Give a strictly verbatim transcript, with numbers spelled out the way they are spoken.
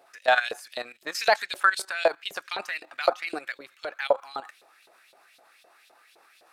Uh, and this is actually the first uh, piece of content about Chainlink that we've put out on